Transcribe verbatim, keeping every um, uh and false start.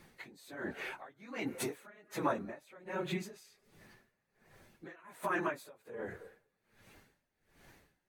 concern? Are you indifferent to my mess right now, Jesus? Man, I find myself there